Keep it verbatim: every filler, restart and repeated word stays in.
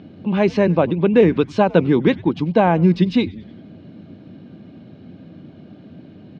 hay xen vào những vấn đề vượt xa tầm hiểu biết của chúng ta như chính trị.